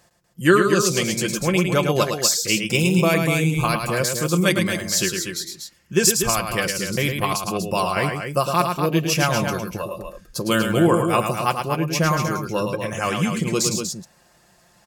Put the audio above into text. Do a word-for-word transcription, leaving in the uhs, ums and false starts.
You're, You're listening, listening to twenty X X, a game-by-game podcast for the Mega Man series. This podcast is made possible by the Hot Blooded Challenger Club. To learn more about the Hot Blooded Challenger Club and how you can listen